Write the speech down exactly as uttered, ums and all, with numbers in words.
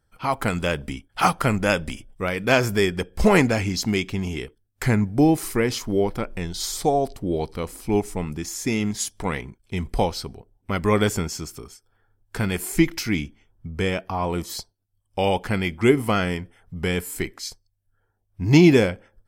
How can that be? How can that be? Right? That's the, the point that he's making here. Can both fresh water and salt water flow from the same spring? Impossible. My brothers and sisters, can a fig tree bear olives, or can a grapevine bear figs? Neither